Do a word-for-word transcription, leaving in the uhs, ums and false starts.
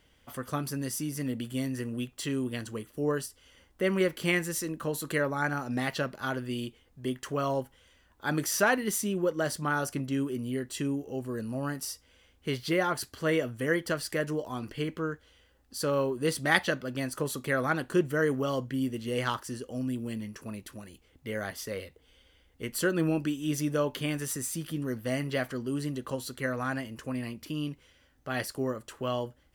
For Clemson this season, it begins in week two against Wake Forest. Then we have Kansas and Coastal Carolina, a matchup out of the Big twelve. I'm excited to see what Les Miles can do in year two over in Lawrence. His Jayhawks play a very tough schedule on paper, so this matchup against Coastal Carolina could very well be the Jayhawks' only win in twenty twenty, dare I say it. It certainly won't be easy, though. Kansas is seeking revenge after losing to Coastal Carolina in twenty nineteen by a score of twelve